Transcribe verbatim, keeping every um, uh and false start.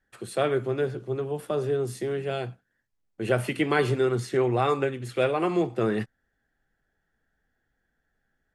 Sabe, quando eu, quando eu vou fazendo assim, eu já, eu já fico imaginando assim, eu lá andando de bicicleta lá na montanha.